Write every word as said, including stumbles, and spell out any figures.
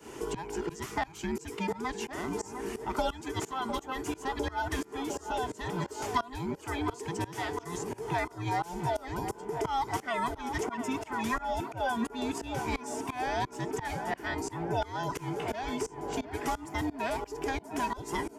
Actions to give him a chance. According to the Sun, the twenty-seven-year-old is beast sorted with stunning Three Musketeers actress Gabrielle Boyd. But apparently the twenty-three-year-old Bond beauty is scared to take the handsome royal in case she becomes the next Kate Middleton.